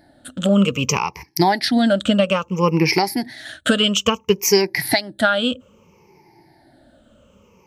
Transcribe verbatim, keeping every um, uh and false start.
Wohngebiete ab. Neun Schulen und Kindergärten wurden geschlossen. Für den Stadtbezirk Fengtai